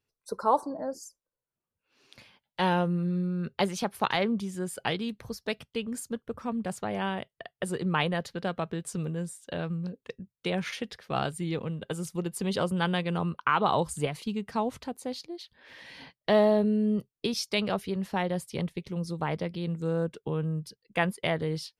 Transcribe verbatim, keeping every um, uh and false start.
zu kaufen ist? Ähm, also ich habe vor allem dieses Aldi-Prospekt-Dings mitbekommen. Das war ja, also in meiner Twitter-Bubble zumindest, ähm, der Shit quasi. Und also es wurde ziemlich auseinandergenommen, aber auch sehr viel gekauft tatsächlich. Ähm, ich denke auf jeden Fall, dass die Entwicklung so weitergehen wird. Und ganz ehrlich,